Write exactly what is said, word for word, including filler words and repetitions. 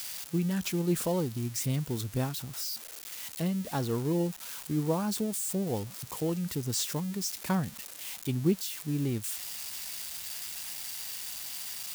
we naturally follow the examples about us, and as a rule, we rise or fall according to the strongest current in which we live.